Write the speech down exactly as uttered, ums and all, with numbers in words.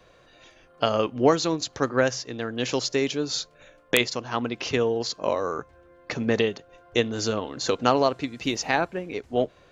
Uh, war zones progress in their initial stages based on how many kills are committed in the zone. So if not a lot of PvP is happening, it won't